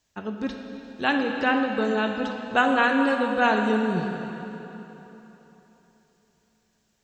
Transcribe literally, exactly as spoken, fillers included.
Agbir lang ikan bang agbir bang an ne bal yemi